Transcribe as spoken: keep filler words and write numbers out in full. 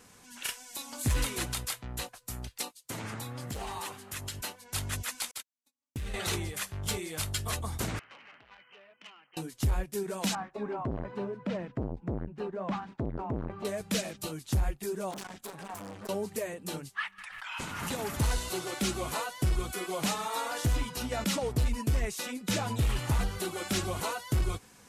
잘 들어 든 때 만들어 예배를 잘 들어 노래는 Yo 핫 뜨거 뜨거 핫 뜨거 뜨거 핫 쉬지 않고 뛰는 내 심장이 핫 뜨거 뜨거 핫 뜨거